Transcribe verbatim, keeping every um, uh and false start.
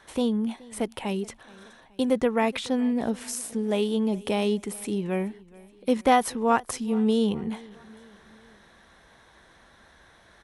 thing," said Kate, "in the direction of slaying a gay deceiver, if that's what you mean."